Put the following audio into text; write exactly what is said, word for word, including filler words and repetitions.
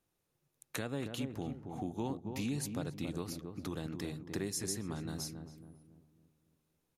Cada equipo jugó diez partidos durante trece semanas.